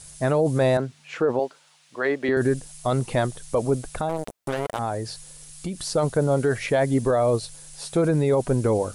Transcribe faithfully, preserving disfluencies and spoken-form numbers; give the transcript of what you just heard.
An old man, shriveled, gray-bearded, unkempt, but with kind gray eyes, deep sunken under shaggy brows, stood in the open door.